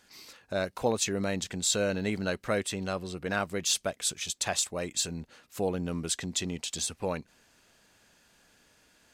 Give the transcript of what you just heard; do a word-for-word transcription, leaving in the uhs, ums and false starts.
Uh, quality remains a concern, and even though protein levels have been average, specs such as test weights and falling numbers continue to disappoint.